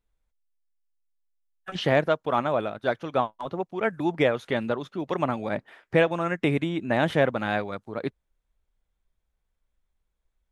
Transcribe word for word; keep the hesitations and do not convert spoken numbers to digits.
शहर था पुराना वाला जो एक्चुअल गांव था, वो पूरा डूब गया है उसके अंदर, उसके ऊपर बना हुआ है। फिर अब उन्होंने टेहरी नया शहर बनाया हुआ है पूरा।